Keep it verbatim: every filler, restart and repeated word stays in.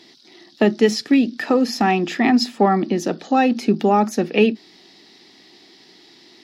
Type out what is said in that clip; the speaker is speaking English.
A discrete cosine transform is applied to blocks of eight